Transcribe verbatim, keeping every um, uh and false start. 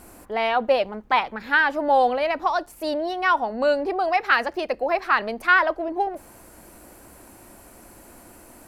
แล้วเบรกมันแตกมาห้าชั่วโมงเลยนะเพราะซีนงี่เง่าของมึงที่มึงไม่ผ่านสักทีแต่กูให้ผ่านเป็นชาติแล้วกูเป็นผู้